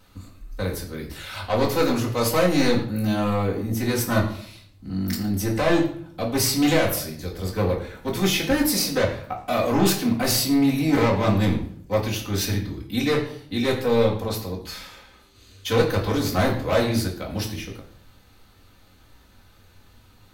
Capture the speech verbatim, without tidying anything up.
Старается говорить. А вот в этом же послании э, интересна э, деталь об ассимиляции идет разговор. Вот вы считаете себя русским ассимилированным в латышскую среду? Или, или это просто вот человек, который знает два языка, может еще как?